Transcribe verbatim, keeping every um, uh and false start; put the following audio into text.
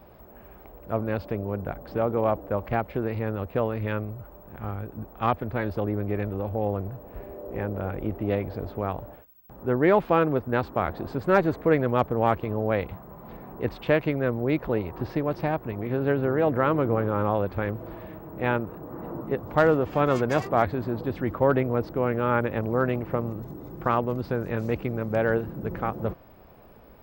of nesting wood ducks. They'll go up, they'll capture the hen, they'll kill the hen. Uh, oftentimes they'll even get into the hole and, and uh, eat the eggs as well. The real fun with nest boxes, it's not just putting them up and walking away. It's checking them weekly to see what's happening, because there's a real drama going on all the time. And it, part of the fun of the nest boxes is just recording what's going on and learning from problems and, and making them better. The, the